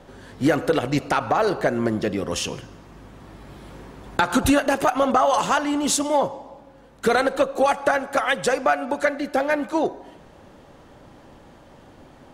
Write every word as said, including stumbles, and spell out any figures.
yang telah ditabalkan menjadi rasul. Aku tidak dapat membawa hal ini semua kerana kekuatan keajaiban bukan di tanganku.